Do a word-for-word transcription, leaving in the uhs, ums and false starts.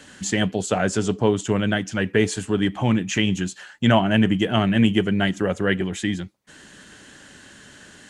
sample size as opposed to on a night-to-night basis where the opponent changes, you know, on any on any given night throughout the regular season.